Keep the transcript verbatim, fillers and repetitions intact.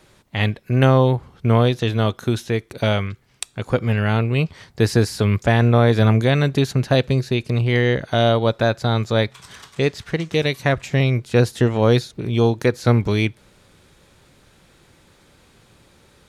and no noise. There's no acoustic um, equipment around me. This is some fan noise, and I'm gonna do some typing so you can hear uh, what that sounds like. It's pretty good at capturing just your voice. You'll get some bleed.